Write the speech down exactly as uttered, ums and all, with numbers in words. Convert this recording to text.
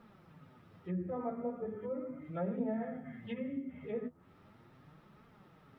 इसका मतलब बिल्कुल नहीं है कि इस